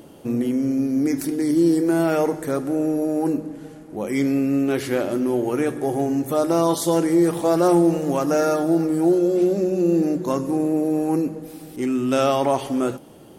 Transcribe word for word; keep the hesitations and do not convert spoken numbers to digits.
من مثله ما يركبون وإن نشأ نغرقهم فلا صريخ لهم ولا هم ينقذون إلا رحمة